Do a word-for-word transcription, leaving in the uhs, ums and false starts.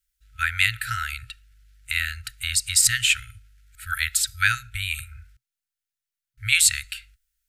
by mankind and is essential for its well-being. Music